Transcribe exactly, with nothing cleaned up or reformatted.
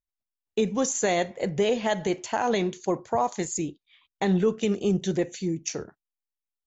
it was said they had the talent for prophecy and looking into the future.